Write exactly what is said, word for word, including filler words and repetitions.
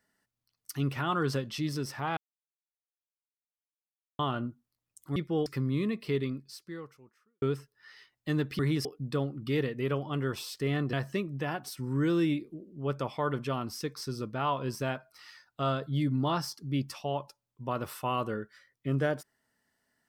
encounters that Jesus had on people communicating spiritual truth, and the people he don't get it. They don't understand. And I think that's really what the heart of John six is about, is that uh, you must be taught by the Father. And that's